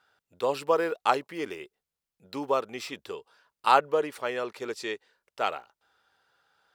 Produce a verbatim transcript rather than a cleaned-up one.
দশ বারের আইপিএলে দুবার নিষিদ্ধ, আট বারই ফাইনাল খেলেছে তারা